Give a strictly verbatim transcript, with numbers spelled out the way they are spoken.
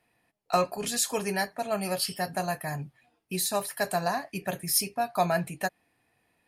El curs és coordinat per la Universitat d'Alacant i Softcatalà hi participa com a entitat.